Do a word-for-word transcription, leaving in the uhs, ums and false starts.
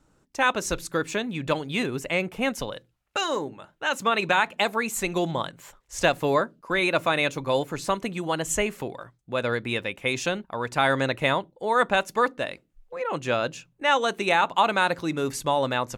Tap a subscription you don't use and cancel it. Boom! That's money back every single month. Step four, create a financial goal for something you want to save for, whether it be a vacation, a retirement account, or a pet's birthday. We don't judge. Now let the app automatically move small amounts of